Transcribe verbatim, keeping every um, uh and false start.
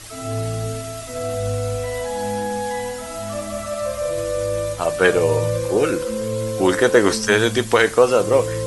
Ah, pero cool. Cool que te guste ese tipo de cosas, bro.